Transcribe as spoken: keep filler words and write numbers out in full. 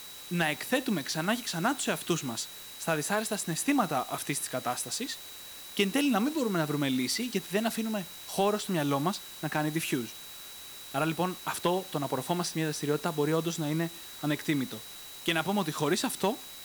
να εκθέτουμε ξανά και ξανά τους εαυτούς μας στα δυσάρεστα συναισθήματα αυτής της κατάστασης και εν τέλει να μην μπορούμε να βρούμε λύση γιατί δεν αφήνουμε χώρο στο μυαλό μας να κάνει diffuse. Άρα λοιπόν αυτό το να απορροφόμαστε μια δραστηριότητα μπορεί όντως να είναι ανεκτήμητο. Και να πούμε ότι χωρίς αυτό